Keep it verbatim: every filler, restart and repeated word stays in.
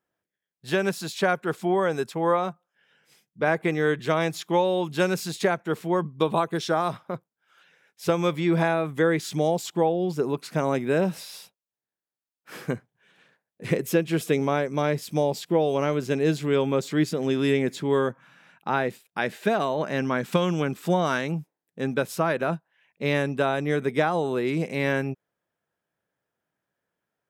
Genesis chapter four in the Torah, back in your giant scroll, Genesis chapter four, Bavakashah. Some of you have very small scrolls. It looks kind of like this. It's interesting. My my small scroll, when I was in Israel most recently leading a tour, I, I fell and my phone went flying in Bethsaida and uh, near the Galilee, and